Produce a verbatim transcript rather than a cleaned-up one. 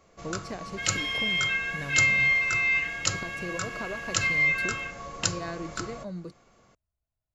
orw'ekyasha ekirikumi na mwenda tukateebaho kabaka Kintu oyarugire omu